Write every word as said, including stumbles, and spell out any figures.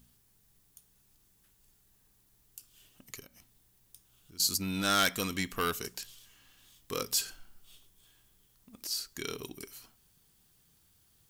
Okay. This is not going to be perfect, but let's go with